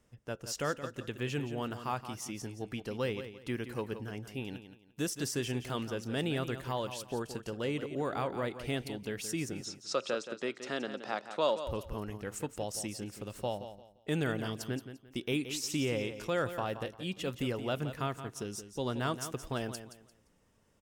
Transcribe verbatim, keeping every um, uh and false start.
that the start of the Division one hockey season will be delayed due to COVID nineteen. This decision comes as many other college sports have delayed or outright canceled their seasons, such as the Big Ten and the Pac twelve postponing their football season for the fall. In their announcement, the H C A clarified that each of the eleven conferences will announce the plans